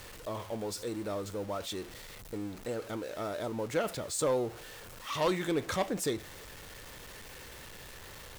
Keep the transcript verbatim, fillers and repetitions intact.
uh, almost eighty dollars to go watch it in uh, Alamo Drafthouse. So how are you going to compensate?